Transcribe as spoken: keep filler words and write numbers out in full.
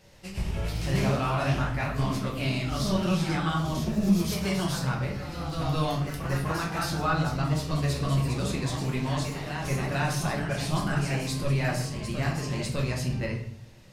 Se dedicado a la hora de marcarnos lo que nosotros llamamos usted no sabe, cuando de forma casual hablamos con desconocidos y descubrimos que detrás hay personas, hay historias brillantes, hay historias interesantes.